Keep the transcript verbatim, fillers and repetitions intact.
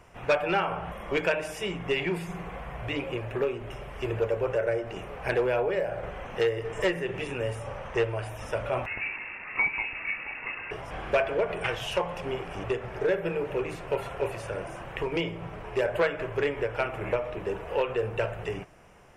But now we can see the youth being employed in boda boda riding, and we are aware uh, as a business they must succumb. But what has shocked me is the revenue police officers. To me, they are trying to bring the country back to the olden dark days.